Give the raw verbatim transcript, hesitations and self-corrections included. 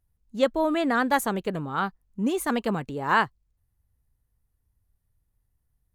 எப்பவுமே நான் தான் சமைக்கணுமா? நீ சமைக்க மாட்டியா?